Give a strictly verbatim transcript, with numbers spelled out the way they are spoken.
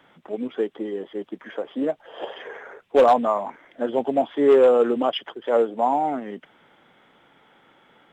Pour nous, ça a été, ça a été plus facile. Voilà, on a, elles ont commencé euh, le match très sérieusement et